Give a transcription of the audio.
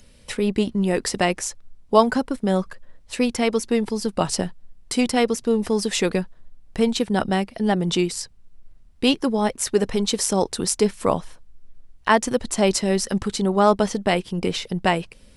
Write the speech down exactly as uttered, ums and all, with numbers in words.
three beaten yolks of eggs, one cup of milk, three tablespoonfuls of butter, two tablespoonfuls of sugar, pinch of nutmeg and lemon juice. Beat the whites with a pinch of salt to a stiff froth. Add to the potatoes and put in a well-buttered baking dish and bake.